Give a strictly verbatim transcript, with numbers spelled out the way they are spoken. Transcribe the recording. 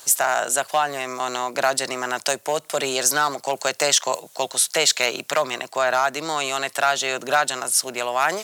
Zahvaljujem ono, građanima na toj potpori jer znamo koliko je teško, koliko su teške i promjene koje radimo i one traže i od građana za sudjelovanje.